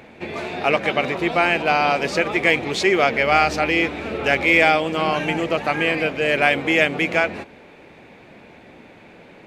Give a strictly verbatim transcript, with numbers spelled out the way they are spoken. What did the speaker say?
A los que participan en la Desértica Inclusiva, que va a salir de aquí a unos minutos también desde la Envía en Vícar.